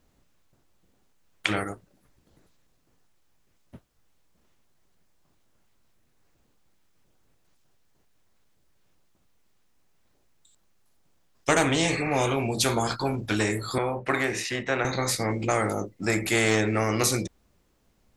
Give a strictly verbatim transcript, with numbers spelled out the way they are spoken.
Claro. Para mí es como algo mucho más complejo, porque sí tenés razón, la verdad, de que no, no se